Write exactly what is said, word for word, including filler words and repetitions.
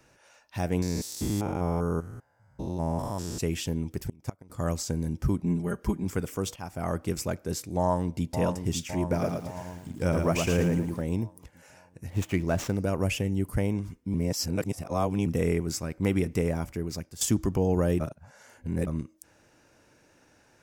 having a more long conversation between Tucker Carlson and Putin, where Putin for the first half hour gives like this long, detailed long, history long, about long, uh, Russia, Russia and Ukraine. History lesson about Russia and Ukraine. Day was like maybe a day after it was like the Super Bowl, right? Uh, and then, um,